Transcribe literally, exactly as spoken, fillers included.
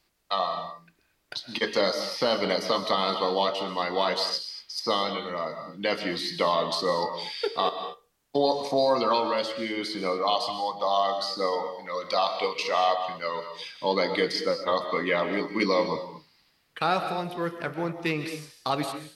um, get to seven at sometimes by watching my wife's son and uh, nephew's dog. So uh, four, four, they're all rescues, you know, they're awesome old dogs. So, you know, adopt, don't shop, you know, all that good stuff. But yeah, we we love them. Kyle Farnsworth, everyone thinks, obviously,